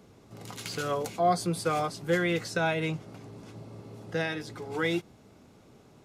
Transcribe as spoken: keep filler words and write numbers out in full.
So awesome sauce, very exciting. That is great.